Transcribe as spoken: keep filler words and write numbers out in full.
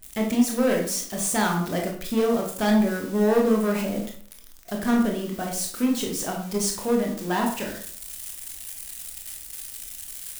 At these words, a sound like a peal of thunder rolled overhead, accompanied by screeches of discordant laughter.